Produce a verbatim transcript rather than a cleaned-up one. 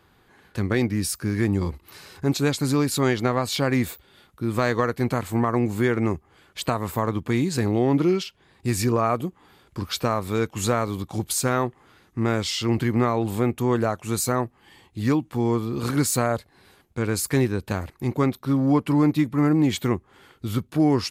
Também disse que ganhou. Antes destas eleições, Nawaz Sharif, que vai agora tentar formar um governo, estava fora do país, em Londres, exilado, porque estava acusado de corrupção, mas um tribunal levantou-lhe a acusação e ele pôde regressar para se candidatar. Enquanto que o outro antigo primeiro-ministro, deposto